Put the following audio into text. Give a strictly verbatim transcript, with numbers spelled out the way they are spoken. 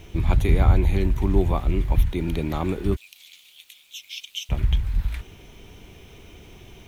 hatte er einen hellen Pullover an, auf dem der Name stand.